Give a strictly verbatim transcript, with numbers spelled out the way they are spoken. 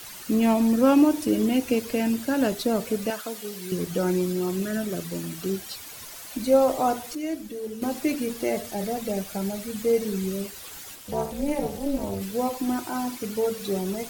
Nyom romo time keken ka laco ki dako guyie donyo i nyom meno labongo dic. Jo ot tye dul ma pigi tek adada ka ma gibedo iye dok myero gunong gwok ma a ki bot jo me